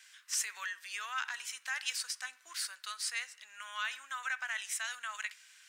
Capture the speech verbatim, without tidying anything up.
se volvió a licitar y eso está en curso. Entonces no hay una obra paralizada, una obra